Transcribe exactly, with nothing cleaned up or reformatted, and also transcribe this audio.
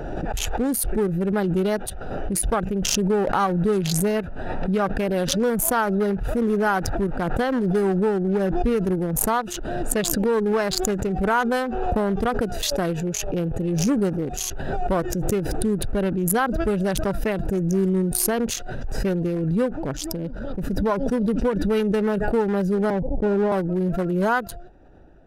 Expulso por vermelho direto, o Sporting chegou ao dois zero. Gyökeres, lançado em profundidade por Catano, deu o golo a Pedro Gonçalves, sexto golo esta temporada, com troca de festejos entre jogadores. Pote teve tudo para avisar depois desta oferta de Nuno Santos, defendeu Diogo Costa. O Futebol Clube do Porto ainda marcou, mas o Leão ficou logo invalidado.